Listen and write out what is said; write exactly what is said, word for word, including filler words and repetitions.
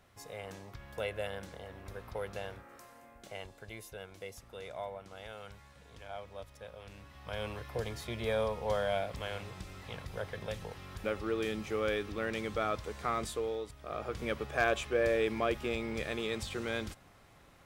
and play them and record them and produce them basically all on my own. You know, I would love to own my own recording studio or uh, my own, you know, record label. I've really enjoyed learning about the consoles, uh, hooking up a patch bay, miking any instrument.